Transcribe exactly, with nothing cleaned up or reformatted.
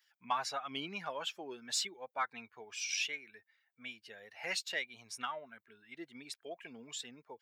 Mahsa Amini har også fået massiv opbakning på sociale medier. Et hashtag i hendes navn er blevet et af de mest brugte nogensinde på